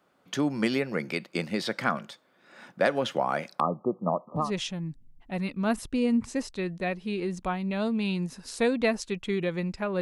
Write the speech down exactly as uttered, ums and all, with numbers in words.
two million ringgit in his account. That was why I did not position, and it must be insisted that he is by no means so destitute of intelligence